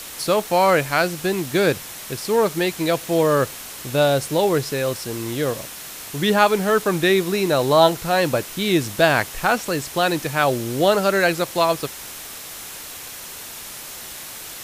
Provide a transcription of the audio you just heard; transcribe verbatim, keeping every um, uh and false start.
So far it has been good. It's sort of making up for the slower sales in Europe. We haven't heard from Dave Lee in a long time, but he is back. Tesla is planning to have one hundred exaflops of